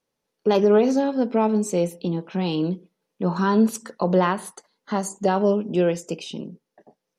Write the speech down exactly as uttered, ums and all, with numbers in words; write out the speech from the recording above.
Like the rest of the provinces in Ukraine, Luhansk Oblast has double jurisdiction.